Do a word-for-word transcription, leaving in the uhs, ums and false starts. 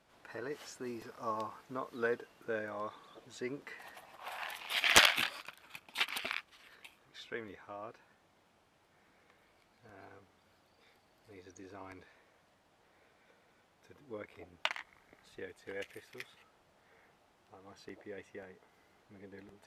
pellets. These are not lead, they are zinc. Extremely hard. Um, these are designed to work in C O two air pistols, like my C P eighty-eight. We're going to do a little